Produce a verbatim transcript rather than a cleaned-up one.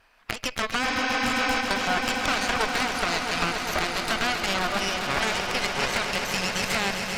Hay que tomar como esto es algo tenso, además, hay que tomar, pero bueno, ahora que le empieza a flexibilizar.